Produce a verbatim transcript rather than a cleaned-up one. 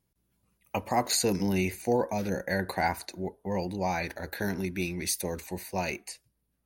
Approximately four other aircraft worldwide are currently being restored for flight.